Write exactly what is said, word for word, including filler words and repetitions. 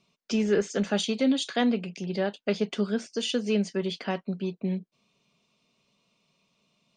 Diese ist in verschiedene Strände gegliedert, welche touristische Sehenswürdigkeiten bieten.